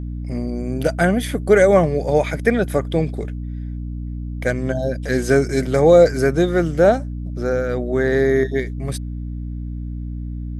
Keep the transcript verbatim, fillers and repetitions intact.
إمم، لأ أنا ماليش في الكوري أوي، هو هو حاجتين اللي اتفرجتهم كوري، كان ذا اللي هو ذا ديفل ده ذا ومس